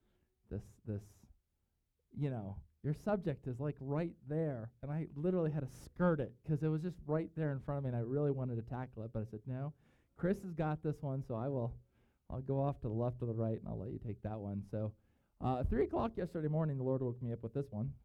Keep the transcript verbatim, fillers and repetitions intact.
this, this, you know, your subject is like right there. And I literally had to skirt it because it was just right there in front of me and I really wanted to tackle it. But I said, no, Chris has got this one, so I will, I'll go off to the left or the right and I'll let you take that one. So uh, three o'clock yesterday morning, the Lord woke me up with this one.